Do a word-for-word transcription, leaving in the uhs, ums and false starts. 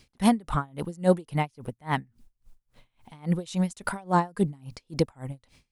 Depend upon it, it was nobody connected with them. And wishing Mister Carlyle good night, he departed.